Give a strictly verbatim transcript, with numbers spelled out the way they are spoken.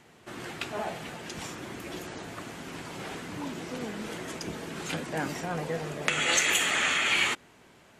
这样上来就很容易。